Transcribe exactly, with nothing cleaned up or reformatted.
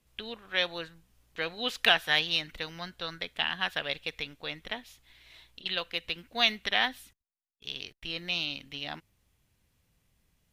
Tú rebus- rebuscas ahí entre un montón de cajas a ver qué te encuentras. Y lo que te encuentras eh, tiene, digamos,